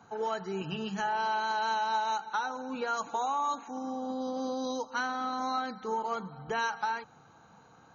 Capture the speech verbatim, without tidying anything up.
وجهها أو يخافوا أن ترد